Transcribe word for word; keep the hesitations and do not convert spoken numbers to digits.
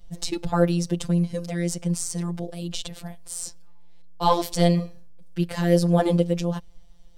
of two parties between whom there is a considerable age difference. Often, because one individual